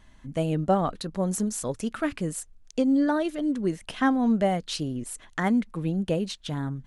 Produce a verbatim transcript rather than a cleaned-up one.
They embarked upon some salty crackers, enlivened with camembert cheese and green-gage jam.